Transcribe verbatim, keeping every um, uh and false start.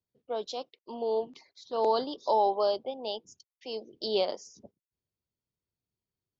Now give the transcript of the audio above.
The project moved slowly over the next few years.